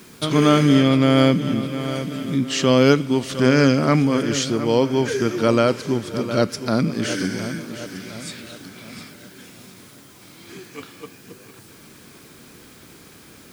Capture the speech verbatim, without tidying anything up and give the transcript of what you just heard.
کنم یا نه؟ شاعر گفته اما اشتباه گفته، غلط گفته، قطعا اشتباه.